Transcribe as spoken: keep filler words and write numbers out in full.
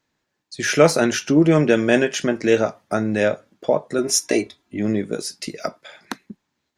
Sie schloss ein Studium der Managementlehre an der Portland State University ab.